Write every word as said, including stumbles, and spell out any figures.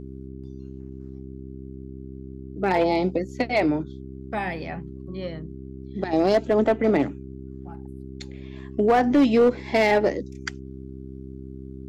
Vaya, empecemos. Vaya, yeah. Vaya, voy a preguntar primero. What do you have